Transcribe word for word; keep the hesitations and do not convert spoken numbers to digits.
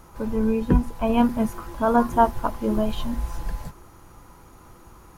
For the region's Ayam and Squattaletta populations.